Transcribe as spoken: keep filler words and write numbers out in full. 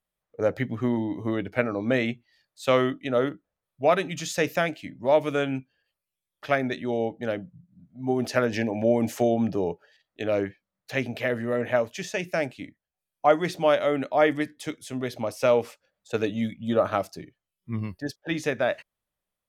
They're people who, who are dependent on me. So, you know, why don't you just say thank you rather than claim that you're, you know, more intelligent or more informed or, you know, taking care of your own health? Just say thank you. I risk my own, I re- took some risk myself so that you, you don't have to. Mm-hmm. Just please say that.